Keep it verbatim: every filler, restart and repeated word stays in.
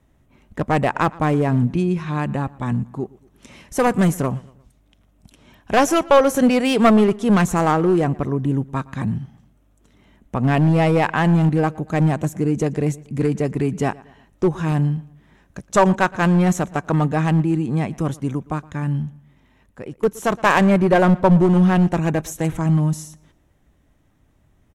kepada apa yang di hadapanku. Sobat Maestro, Rasul Paulus sendiri memiliki masa lalu yang perlu dilupakan. Penganiayaan yang dilakukannya atas gereja-gereja Tuhan, kecongkakannya serta kemegahan dirinya itu harus dilupakan. Keikutsertaannya di dalam pembunuhan terhadap Stefanus,